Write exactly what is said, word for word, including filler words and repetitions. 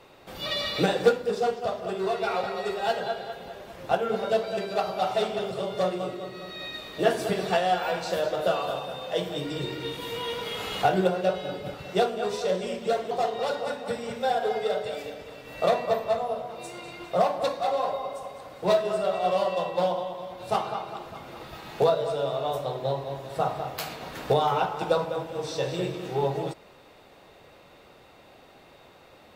ما قدرتش انطق من الوجع ومن الالم. قالوا له هدفلك راح ضحيه غدارين، ناس في الحياه عايشه ما تعرف اي دين. قالوا له هدفلك يم الشهيد يم الرجل بايمان ويقين. ربك اراد، ربك اراد، واذا اراد الله فعل، واذا اراد الله فعل. وقعدت جنب ام الشهيد وهو